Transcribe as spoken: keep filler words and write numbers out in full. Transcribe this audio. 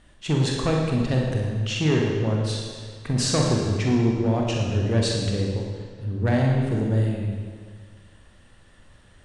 She was quite content then, and cheered at once, consulted the jeweled watch on her dressing table, and rang for the maid.